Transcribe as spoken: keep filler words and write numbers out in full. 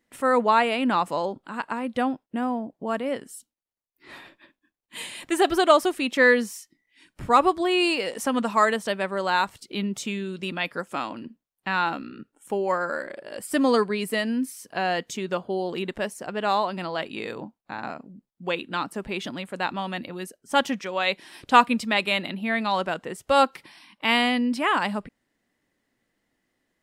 for a Y A novel, I, I don't know what is. This episode also features probably some of the hardest I've ever laughed into the microphone, um, for similar reasons uh, to the whole Oedipus of it all. I'm going to let you uh, wait not so patiently for that moment. It was such a joy talking to Megan and hearing all about this book. And yeah, I hope